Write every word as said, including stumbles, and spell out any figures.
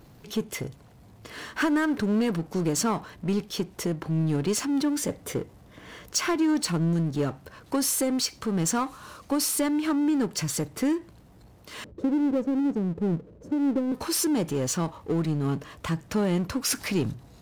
밀키트, 하남 동래북국에서 밀키트 복요리 삼 종 세트, 차류 전문기업 꽃샘 식품에서 꽃샘 현미녹차 세트, 기름개선 화장품 선경 코스메디에서 올인원 닥터앤톡스크림,